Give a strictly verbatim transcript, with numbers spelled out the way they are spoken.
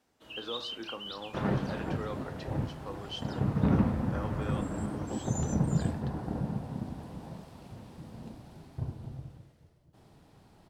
It has also become known for its editorial cartoons published through Belleville News Democrat.